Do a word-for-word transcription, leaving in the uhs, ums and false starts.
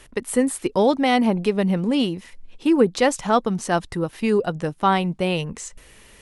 but since the old man had given him leave, he would just help himself to a few of the fine things.